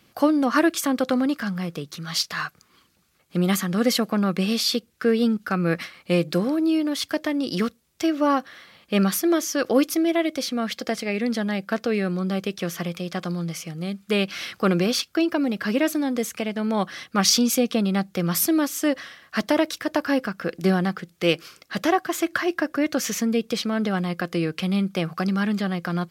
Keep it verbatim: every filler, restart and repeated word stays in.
今野春樹さんとともに考えていきました。皆さんどうでしょう。このベーシックインカム、え導入の仕方によってはえますます追い詰められてしまう人たちがいるんじゃないかという問題提起をされていたと思うんですよね。で、このベーシックインカムに限らずなんですけれども、まあ、新政権になってますます働き方改革ではなくて働かせ改革へと進んでいってしまうんではないかという懸念点他にもあるんじゃないかな